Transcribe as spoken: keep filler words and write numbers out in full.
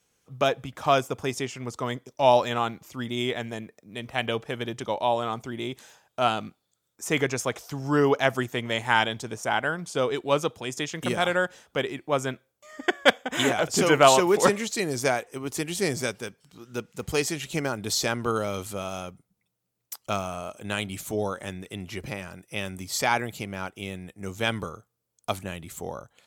but because the PlayStation was going all in on three D and then Nintendo pivoted to go all in on three D, um, Sega just like threw everything they had into the Saturn. So it was a PlayStation competitor, yeah. but it wasn't yeah. to so, develop so what's for. interesting is that what's interesting is that the, the, the PlayStation came out in December of uh, uh, ninety-four and in Japan, and the Saturn came out in November of ninety-four.